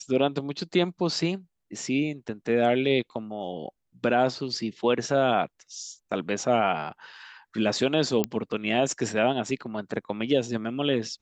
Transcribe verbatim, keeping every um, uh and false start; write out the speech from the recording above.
Durante mucho tiempo sí, sí, intenté darle como brazos y fuerza, pues, tal vez a relaciones o oportunidades que se daban así como entre comillas, llamémosles